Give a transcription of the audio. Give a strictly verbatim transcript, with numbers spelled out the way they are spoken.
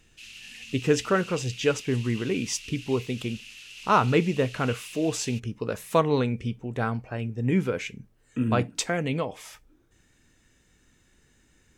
Because Chrono Cross has just been re-released, people were thinking, ah, maybe they're kind of forcing people, they're funneling people down playing the new version mm. by turning off